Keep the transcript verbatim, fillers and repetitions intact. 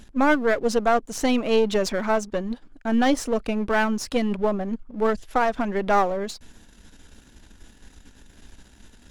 Margaret was about the same age as her husband, a nice-looking, brown-skinned woman, worth five hundred dollars.